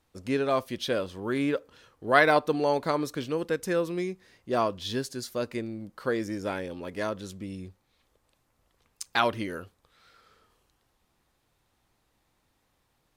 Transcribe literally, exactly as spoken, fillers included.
Let's get it off your chest. Read, write out them long comments, because you know what that tells me? Y'all just as fucking crazy as I am. Like, y'all just be out here.